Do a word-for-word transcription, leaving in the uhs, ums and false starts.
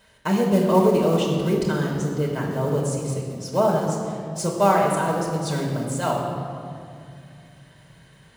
I had been over the ocean three times and did not know what seasickness was, so far as I was concerned myself.